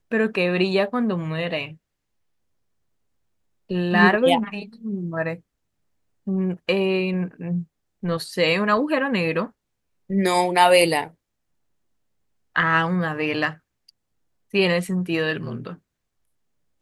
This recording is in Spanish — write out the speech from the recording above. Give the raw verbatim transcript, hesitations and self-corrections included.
pero que brilla cuando muere. Ni Largo y idea. brilla cuando muere. Mm, eh, mm, no sé, un agujero negro. No, una vela. Ah, una vela. Tiene sentido del mundo.